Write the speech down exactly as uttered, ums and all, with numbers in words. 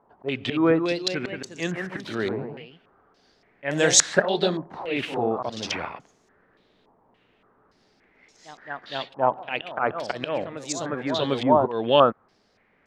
They do it to the nth degree, and they're seldom playful on the job. Now, now, now, now I, I, I know some of you, some of you, some of you who are one.